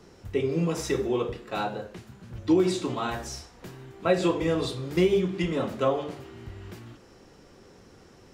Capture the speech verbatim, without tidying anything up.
tem uma cebola picada, dois tomates, mais ou menos meio pimentão,